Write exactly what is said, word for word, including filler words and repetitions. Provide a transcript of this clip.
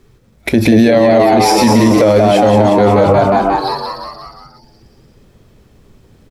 che ti dia una flessibilità, diciamo, per